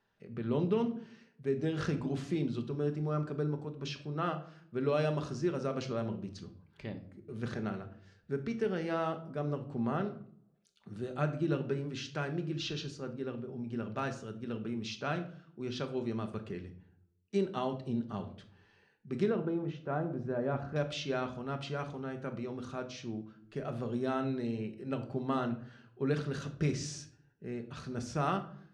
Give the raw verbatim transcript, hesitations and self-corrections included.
בלונדון, ודרך אגרופים, זאת אומרת, אם הוא היה מקבל מכות בשכונה, ולא היה מחזיר, אז אבא שלו היה מרביץ לו. כן. וכן הלאה. ופיטר היה גם נרקומן, ועד גיל ארבעים ושתיים, מגיל שש עשרה עד גיל, או מגיל ארבע עשרה עד גיל ארבעים ושתיים, הוא ישב רוב ימיו בכלא. In, out, in, out. בגיל ארבעים ושתיים, וזה היה אחרי הפשיעה האחרונה, הפשיעה האחרונה הייתה ביום אחד שהוא כעבריין נרקומן, הולך לחפש הכנסה,